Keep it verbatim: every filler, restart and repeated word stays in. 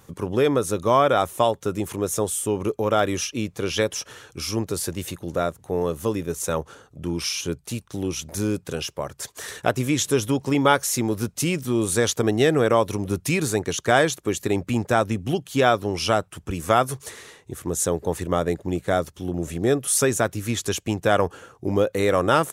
problemas agora, à falta de informação sobre horários e trajetos, junta-se a dificuldade com a validação dos títulos de transporte. Ativistas do Climáximo detidos esta manhã no aeródromo de Tires, em Cascais, depois de terem pintado e bloqueado um jato privado. Informação confirmada em comunicado pelo movimento. Seis ativistas pintaram uma aeronave